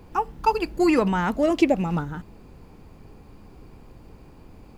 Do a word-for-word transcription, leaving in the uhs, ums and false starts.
เอ้าก็กูอยู่กับหมากูต้องคิดแบบหมาหมา